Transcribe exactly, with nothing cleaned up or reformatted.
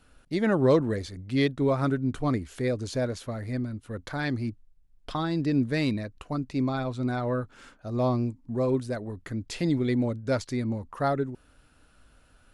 Even a road racer geared to one hundred twenty failed to satisfy him, and for a time he pined in vain at twenty miles an hour along roads that were continually more dusty and more crowded.